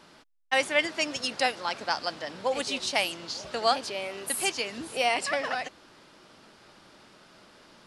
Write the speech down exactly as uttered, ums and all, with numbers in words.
Now, is there anything that you don't like about London? What pigeons. Would you change? The what? Pigeons. The pigeons? Yeah, I don't like